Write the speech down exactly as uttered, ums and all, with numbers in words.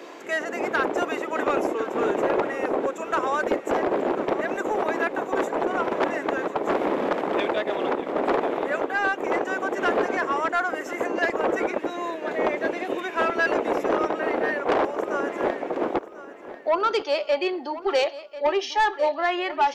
এসে দেখি তার চেয়েও বেশি পরিমাণ স্রোত রয়েছে, মানে প্রচণ্ড হাওয়া দিচ্ছে। এমনি খুব ওয়েদারটা খুবই সুন্দর, আমি খুবই এনজয় করছি। ঢেউটা কেমন হচ্ছে? ঢেউটা এনজয় করছি, তার থেকে হাওয়াটা আরও বেশি এনজয় করছি। কিন্তু মানে এটা দেখে খুবই খারাপ লাগলো, বিশ্ব বাংলার এটা এরকম অবস্থা হয়েছে। অন্যদিকে এদিন দুপুরে ওড়িশার ভোগরাইয়ের